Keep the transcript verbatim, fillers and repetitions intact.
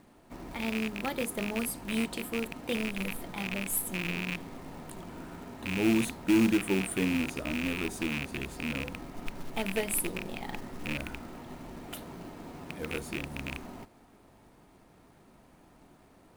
And what is the most beautiful thing you've ever seen? The most beautiful things I've never seen is, you know. Ever seen, yeah. Yeah. Ever seen, you know.